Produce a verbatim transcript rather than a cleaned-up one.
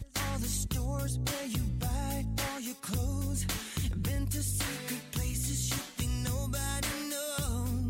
All the stores where you buy all your clothes, been to secret places should be nobody knows.